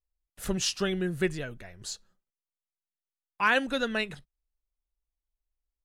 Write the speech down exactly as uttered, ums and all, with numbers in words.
from streaming video games. I'm going to make